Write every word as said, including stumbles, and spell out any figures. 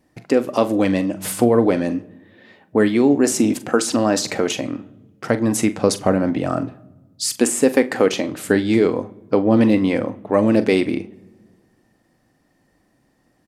of women for women, where you'll receive personalized coaching, pregnancy, postpartum, and beyond. Specific coaching for you, the woman in you, growing a baby.